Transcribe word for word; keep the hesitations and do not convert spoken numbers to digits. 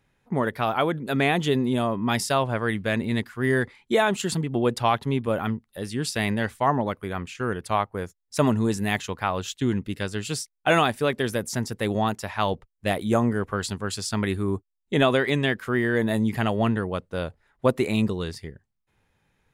more to college. I would imagine, you know, myself have already been in a career. Yeah, I'm sure some people would talk to me, but I'm, as you're saying, they're far more likely, I'm sure, to talk with someone who is an actual college student because there's just, I don't know, I feel like there's that sense that they want to help that younger person versus somebody who, you know, they're in their career and, and you kind of wonder what the what the angle is here.